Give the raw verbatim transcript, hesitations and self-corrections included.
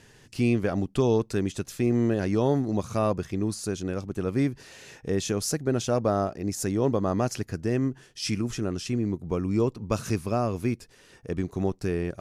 קים ועמותות משתתפים היום ומחר בכינוס שנערך בתל אביב, שעוסק בין השאר בניסיון, במאמץ לקדם שילוב של אנשים עם מוגבלויות בחברה הערבית במקומות